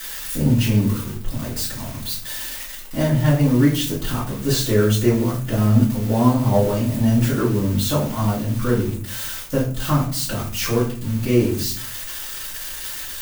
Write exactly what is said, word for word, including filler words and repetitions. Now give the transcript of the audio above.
in June-applied scallops. And having reached the top of the stairs, they walked down a long hallway and entered a room so odd and pretty that Tot stopped short and gazed.